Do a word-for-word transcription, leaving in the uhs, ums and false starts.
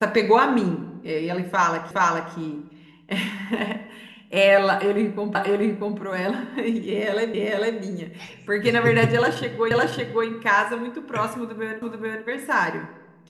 se apegou a mim. E ele fala que fala que ela, ele, compa- ele comprou ela e ela, e ela é minha. Porque na verdade ela chegou, ela chegou em casa muito próximo do meu, do meu aniversário.